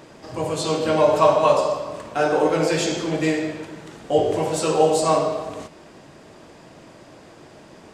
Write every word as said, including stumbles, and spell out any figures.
Professor Kemal Karpat and the organization committee of Professor Oğuzhan